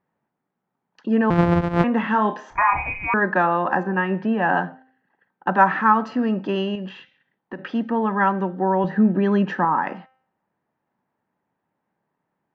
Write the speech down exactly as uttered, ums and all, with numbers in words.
you know, trying to help a year ago as an idea about how to engage the people around the world who really try.